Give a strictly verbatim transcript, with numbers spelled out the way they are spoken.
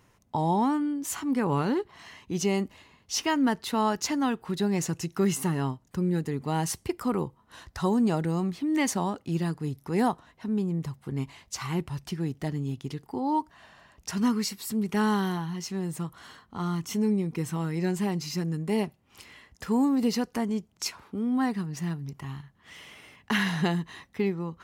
언 삼 개월. 이젠 시간 맞춰 채널 고정해서 듣고 있어요. 동료들과 스피커로 더운 여름 힘내서 일하고 있고요. 현미님 덕분에 잘 버티고 있다는 얘기를 꼭 전하고 싶습니다. 하시면서 아, 진웅님께서 이런 사연 주셨는데 도움이 되셨다니 정말 감사합니다. 아, 그리고